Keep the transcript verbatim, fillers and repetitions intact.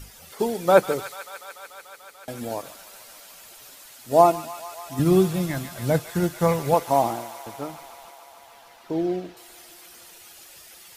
two methods in water. One, using an electrical water heater to